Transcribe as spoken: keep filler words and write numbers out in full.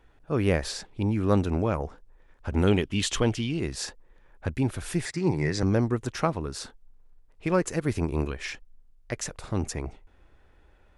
Oh yes, he knew London well, had known it these twenty years, had been for fifteen years a member of the Travellers. He liked everything English, except hunting.